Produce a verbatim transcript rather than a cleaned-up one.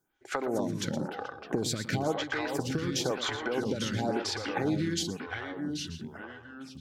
For the long term, their psychology-based approach helps you build better habits and behaviors